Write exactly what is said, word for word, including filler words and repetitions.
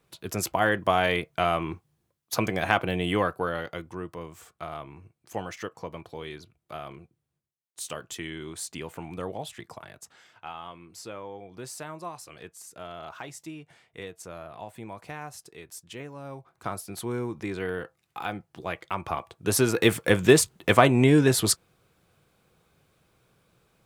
it's inspired by um, something that happened in New York, where a, a group of um, former strip club employees um, start to steal from their Wall Street clients. Um, so this sounds awesome. It's uh, heisty. It's uh, all female cast. It's J-Lo, Constance Wu. These are I'm like I'm pumped. This is if if this if I knew this was